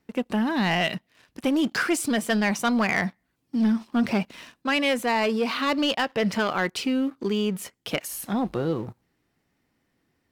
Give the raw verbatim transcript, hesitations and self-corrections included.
Look at that. But they need Christmas in there somewhere. No? Okay. Mine is, uh, you had me up until our two leads kiss. Oh, boo.